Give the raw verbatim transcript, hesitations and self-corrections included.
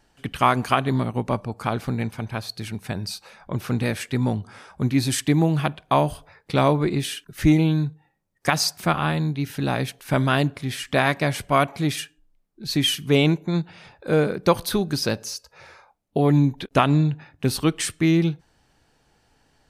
getragen, gerade im Europapokal, von den fantastischen Fans und von der Stimmung. Und diese Stimmung hat auch, glaube ich, vielen Gastvereinen, die vielleicht vermeintlich stärker sportlich sich wähnten, äh, doch zugesetzt. Und dann das Rückspiel.